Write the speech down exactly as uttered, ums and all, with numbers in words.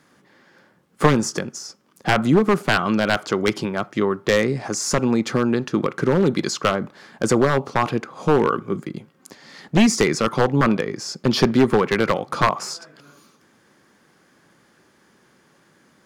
For instance, have you ever found that after waking up, your day has suddenly turned into what could only be described as a well-plotted horror movie? These days are called Mondays and should be avoided at all costs.